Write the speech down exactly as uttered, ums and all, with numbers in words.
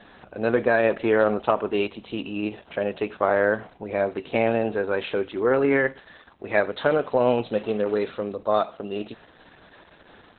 Another guy up here on the top of the A T T E trying to take fire. We have the cannons, as I showed you earlier. We have a ton of clones making their way from the bot from the A T T E.